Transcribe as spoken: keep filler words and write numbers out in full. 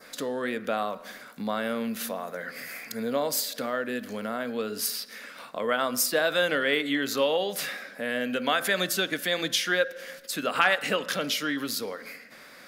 Story about my own father. And it all started when I was around seven or eight years old, and my family took a family trip to the Hyatt Hill Country Resort.